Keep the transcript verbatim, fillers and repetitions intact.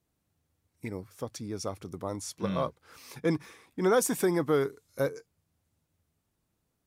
you know, thirty years after the band split mm. up. And, you know, that's the thing about... Uh,